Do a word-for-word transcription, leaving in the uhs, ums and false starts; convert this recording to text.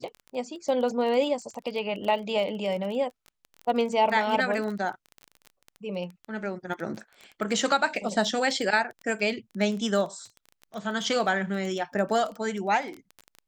ya. Y así son los nueve días hasta que llegue la- el día, el día de Navidad. También se Pará, arma y una árbol. pregunta, Dime. una pregunta, una pregunta. Porque yo capaz que, o Dime. sea, yo voy a llegar, creo que el veintidós. O sea, no llego para los nueve días, pero puedo, puedo ir igual.